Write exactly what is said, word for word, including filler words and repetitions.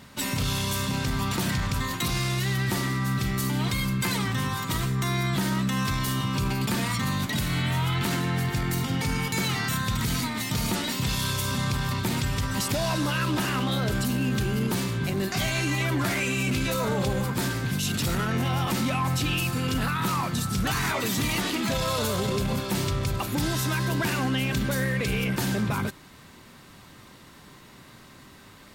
My mama T V and an A M radio. She turned up your cheating hard just as loud as it can go. A fool smacked around Aunt Birdie and bought a